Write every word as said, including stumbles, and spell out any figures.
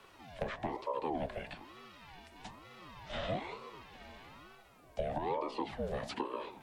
Versperrt den Rückweg. Das ist vom Netzwerk.